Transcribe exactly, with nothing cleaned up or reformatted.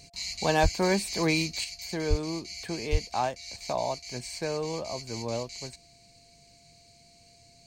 When I first reached through to it, I thought the soul of the world was